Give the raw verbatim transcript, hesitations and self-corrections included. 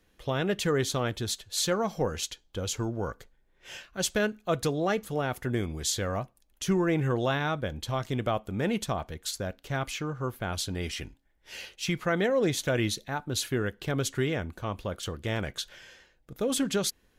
Planetary scientist Sarah Horst does her work. I spent a delightful afternoon with Sarah, touring her lab and talking about the many topics that capture her fascination. She primarily studies atmospheric chemistry and complex organics, but those are just